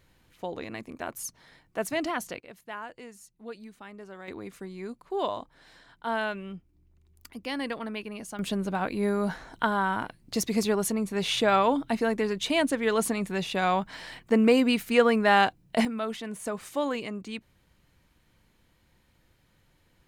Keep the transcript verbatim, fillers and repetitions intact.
fully. And I think that's that's fantastic. If that is what you find is a right way for you, cool. Um, again, I don't want to make any assumptions about you uh, just because you're listening to the show. I feel like there's a chance if you're listening to the show, then maybe feeling that emotions so fully and deep